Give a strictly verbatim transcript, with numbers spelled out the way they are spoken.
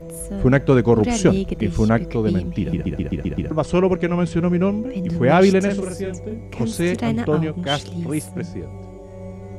Fue un acto de corrupción y fue un acto de mentira. Solo porque no mencionó mi nombre y fue hábil en eso, presidente. José Antonio Kast Riis, presidente.